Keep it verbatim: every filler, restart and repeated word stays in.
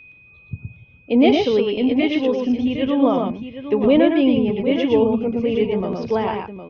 Initially, individuals competed alone, the winner being the individual who completed the most laps.